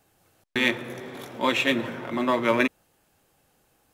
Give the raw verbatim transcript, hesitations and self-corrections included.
Очень много